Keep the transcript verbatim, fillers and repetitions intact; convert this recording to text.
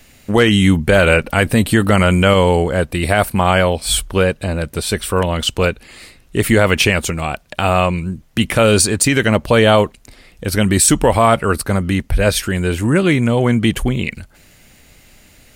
way you bet it, I think you're going to know at the half mile split and at the six furlong split if you have a chance or not. Um, because it's either going to play out, it's going to be super hot or it's going to be pedestrian. There's really no in between.